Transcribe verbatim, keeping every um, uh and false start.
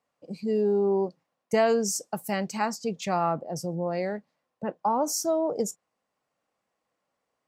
who does a fantastic job as a lawyer, but also is